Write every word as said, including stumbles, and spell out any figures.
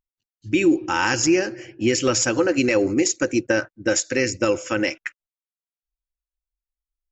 Viu a Àsia i és la segona guineu més petita després del fennec.